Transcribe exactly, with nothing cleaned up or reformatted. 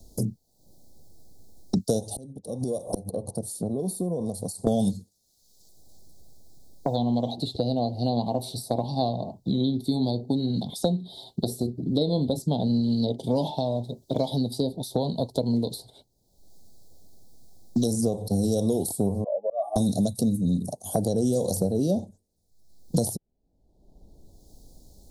انت تحب تقضي وقتك اكتر في الاقصر ولا في اسوان؟ هو انا ما رحتش لا هنا ولا هنا، ما اعرفش الصراحه مين فيهم هيكون احسن. بس دايما بسمع ان الراحه الراحه النفسيه في اسوان اكتر من الاقصر. بالظبط، هي الاقصر عباره عن اماكن حجريه واثريه بس.